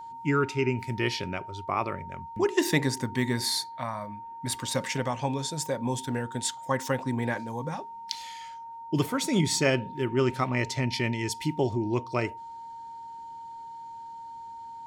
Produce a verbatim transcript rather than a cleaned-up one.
irritating condition that was bothering them. What do you think is the biggest um, misperception about homelessness that most Americans, quite frankly, may not know about? Well, the first thing you said that really caught my attention is people who look like